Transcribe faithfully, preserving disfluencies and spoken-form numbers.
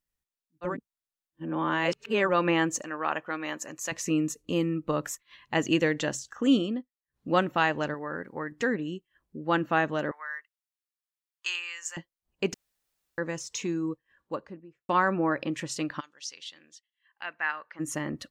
noir, gay romance and erotic romance and sex scenes in books as either just clean, one five-letter word, or dirty, one five-letter word, is it service to what could be far more interesting conversations about consent